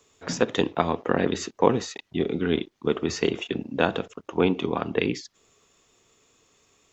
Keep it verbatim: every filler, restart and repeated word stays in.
Accepting our privacy policy, you agree that we save your data for twenty-one days?